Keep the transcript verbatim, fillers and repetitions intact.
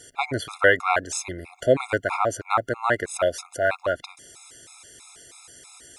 Agnes was very glad to see me, told me that the house had not been like itself since I had left.